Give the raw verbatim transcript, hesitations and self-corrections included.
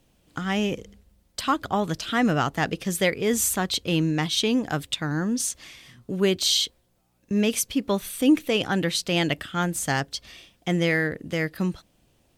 I talk all the time about that because there is such a meshing of terms which makes people think they understand a concept and they're they're completely